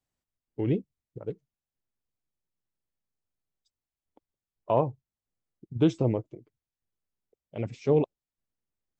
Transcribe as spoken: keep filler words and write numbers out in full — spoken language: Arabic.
قولي. معلش. اه، ديجيتال ماركتنج. انا في الشغل